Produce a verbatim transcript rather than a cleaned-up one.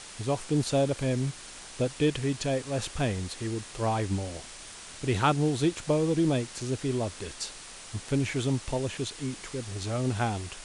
It is often said of him that did he take less pains he would thrive more. But he handles each bow that he makes as if he loved it, and finishes and polishes each with his own hand.